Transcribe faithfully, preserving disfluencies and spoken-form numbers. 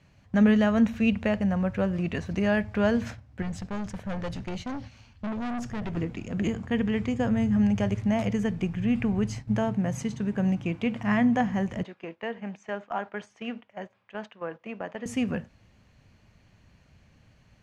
Number eleven, feedback, and number twelve, leaders. So there are twelve principles of health education. Number one is credibility. अभी credibility का में हमने क्या लिखना है? It is a degree to which the message to be communicated and the health educator himself are perceived as trustworthy by the receiver.